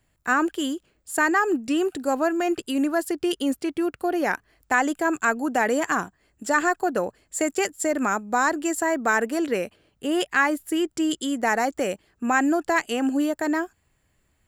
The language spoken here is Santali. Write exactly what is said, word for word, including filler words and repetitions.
ᱟᱢ ᱠᱤ ᱥᱟᱱᱟᱢ ᱰᱤᱢᱰ ᱜᱚᱣᱚᱨᱢᱮᱱᱴ ᱤᱭᱩᱱᱤᱵᱷᱟᱨᱥᱤᱴᱤ ᱤᱱᱥᱴᱤᱴᱤᱭᱩᱴ ᱠᱚ ᱨᱮᱭᱟᱜ ᱛᱟᱹᱞᱤᱠᱟᱢ ᱟᱹᱜᱩ ᱫᱟᱲᱮᱭᱟᱜᱼᱟ ᱡᱟᱦᱟᱸ ᱠᱚᱫᱚ ᱥᱮᱪᱮᱫ ᱥᱮᱨᱢᱟ ᱵᱟᱨ ᱜᱮᱥᱟᱭ ᱵᱟᱨᱜᱮᱞ ᱨᱮ ᱮ ᱟᱭ ᱥᱤ ᱴᱤ ᱤ ᱫᱟᱨᱟᱭᱛᱮ ᱢᱟᱱᱱᱚᱛᱟ ᱮᱢ ᱦᱩᱭ ᱟᱠᱟᱱᱟ ?